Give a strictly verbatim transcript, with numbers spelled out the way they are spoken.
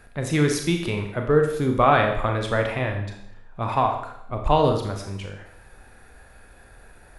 As he was speaking, a bird flew by upon his right hand, a hawk, Apollo's messenger.